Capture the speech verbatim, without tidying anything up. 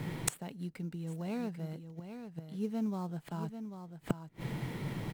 that you can be aware of it, aware of it, even while the thought, even while the thought.